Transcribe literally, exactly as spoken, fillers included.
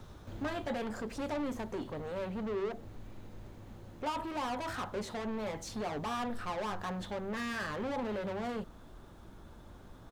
ไม่ประเด็นคือพี่ต้องมีสติกว่านี้ไงพี่บุ๊กรอบที่แล้วก็ขับไปชนเนี่ยเฉี่ยวบ้านเขาอ่ะกันชนหน้าล่วงไปเลยนะเว้ย